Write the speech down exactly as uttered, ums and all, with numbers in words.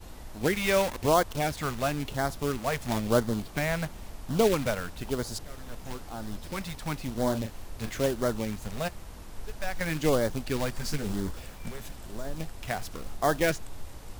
Radio broadcaster Len Casper, lifelong Red Wings fan. No one better to give us a scouting report on the twenty twenty-one Detroit Red Wings than Len. Sit back and enjoy. I think you'll like this interview with Len Casper. Our guest